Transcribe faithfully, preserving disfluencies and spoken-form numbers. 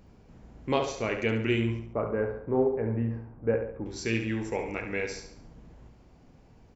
Much like gambling, but there's no Andy's dad to save you from nightmares.